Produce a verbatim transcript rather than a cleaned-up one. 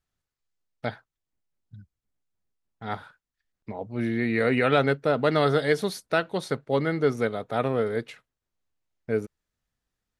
Ah, ah. No, pues yo, yo la neta, bueno, o sea, esos tacos se ponen desde la tarde, de hecho.